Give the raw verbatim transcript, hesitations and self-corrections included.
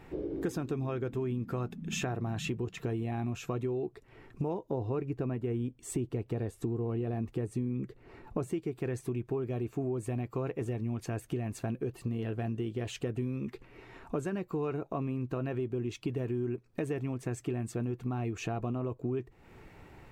Köszöntöm hallgatóinkat, Sármási Bocskai János vagyok. Ma a Hargita megyei Székelykeresztúrról jelentkezünk. A székelykeresztúri polgári fúvózenekar ezernyolcszázkilencvenötnél vendégeskedünk. A zenekar, amint a nevéből is kiderül, ezernyolcszázkilencvenöt májusában alakult,